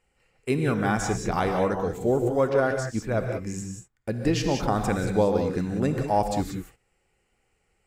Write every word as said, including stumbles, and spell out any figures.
In your massive guide article for FlutterJax, you could have ex additional content as well that you can link off to